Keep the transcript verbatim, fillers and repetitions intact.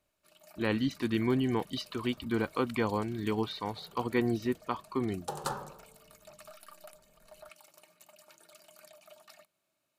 La liste des monuments historiques de la Haute-Garonne les recense, organisés par commune.